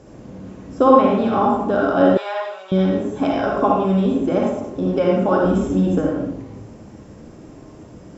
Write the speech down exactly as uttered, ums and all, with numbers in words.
So many of the earlier unions had a communist zest in them for this reason.